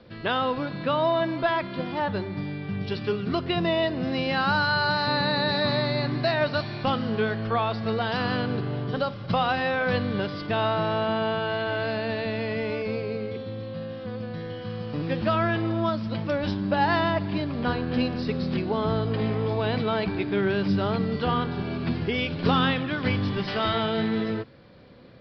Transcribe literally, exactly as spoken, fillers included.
Now we're going back to heaven, just to look him in the eye. And there's a thunder across the land, and a fire in the sky. Gagarin was the first back in nineteen sixty-one, when like Icarus undaunted, he climbed to reach the sun.